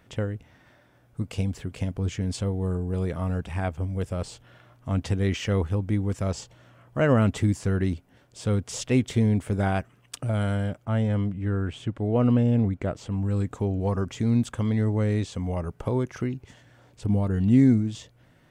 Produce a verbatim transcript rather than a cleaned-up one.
Terry, who came through Camp Lejeune. So we're really honored to have him with us on today's show. He'll be with us right around two thirty. So stay tuned for that. Uh, I am your Super Waterman. We got some really cool water tunes coming your way, some water poetry, some water news,